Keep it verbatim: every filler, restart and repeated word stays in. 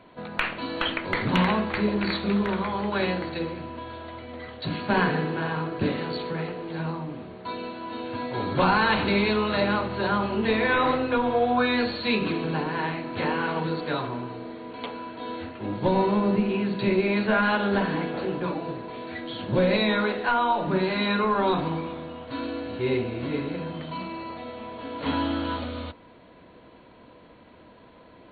Walked into school on Wednesday to find my best friend gone. Why he left, I'll never know. It seemed like I was gone. One of these days I'd like to know just where it all went wrong. Yeah.